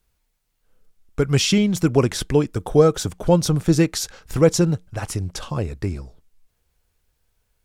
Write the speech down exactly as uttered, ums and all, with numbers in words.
But machines that will exploit the quirks of quantum physics threaten that entire deal.